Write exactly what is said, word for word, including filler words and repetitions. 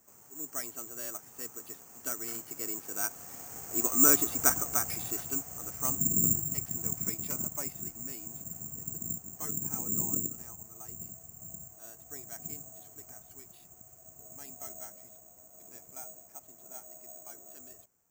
More brains under there, like I said, but just don't really need to get into that. You've got emergency backup battery system at the front. That's an excellent little feature. That basically means if the boat power dies when out on the lake, uh, to bring it back in, just flick that switch. The main boat batteries, if they're flat, cut into that and it gives the boat ten minutes.